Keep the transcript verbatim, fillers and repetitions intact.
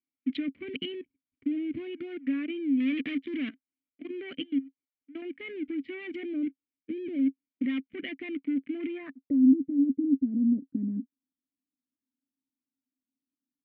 Jokon ᱤᱧ ᱠᱩᱢᱵᱷᱚᱞᱜᱚᱲ ᱜᱟᱲᱤᱧ ᱧᱮᱞ ᱟᱹᱪᱩᱨᱟ ᱩᱱᱫᱚ ᱤᱧ ᱱᱚᱝᱠᱟᱧ ᱵᱩᱡᱷᱟᱹᱣᱟ ᱡᱮᱢᱚᱱ ᱤᱧ ᱫᱚ ᱨᱟᱹᱯᱩᱫ ᱟᱠᱟᱱ ᱠᱩᱠᱢᱩ ᱨᱮᱭᱟᱜ ᱴᱟᱺᱰᱤ ᱛᱟᱞᱟᱛᱤᱧ ᱯᱟᱨᱚᱢᱚᱜ ᱠᱟᱱᱟ।